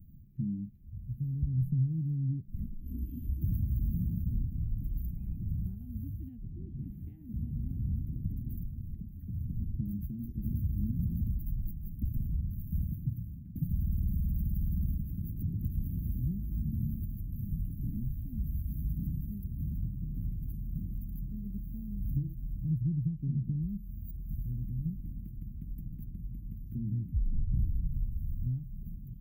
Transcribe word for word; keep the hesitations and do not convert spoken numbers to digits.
Hm. Da kann man den ein bisschen holen irgendwie. Marlon, du bist wieder ziemlich gefährlich da dran, ne? neunundzwanziger von mir. Alles gut, ich hab schon eine Krone. Hol dir gerne. Ja.